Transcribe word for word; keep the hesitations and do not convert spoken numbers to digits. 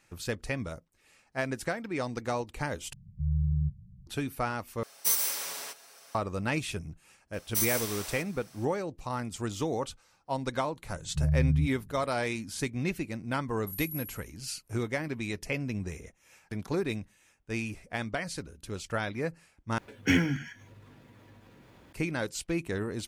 of September, and it's going to be on the Gold Coast, too far for part of the nation uh, to be able to attend, but Royal Pines Resort on the Gold Coast, and you've got a significant number of dignitaries who are going to be attending there, including the Ambassador to Australia. My keynote speaker is